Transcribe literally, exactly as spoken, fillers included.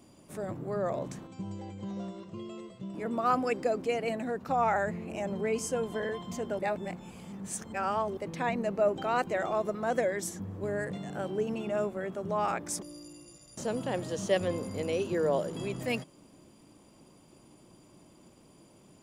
different world. Your mom would go get in her car and race over to the Skal. The time the boat got there, all the mothers were uh, leaning over the locks. Sometimes the seven and eight year old, we'd think